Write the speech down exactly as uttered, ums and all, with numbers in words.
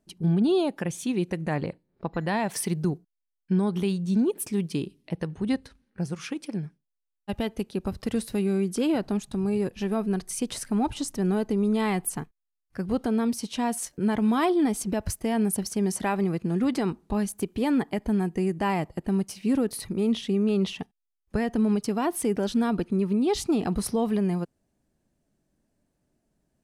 умнее, красивее и так далее, попадая в среду. Но для единиц людей это будет разрушительно. Опять-таки повторю свою идею о том, что мы живем в нарциссическом обществе, но это меняется. Как будто нам сейчас нормально себя постоянно со всеми сравнивать, но людям постепенно это надоедает, это мотивирует все меньше и меньше. Поэтому мотивация должна быть не внешней, обусловленной вот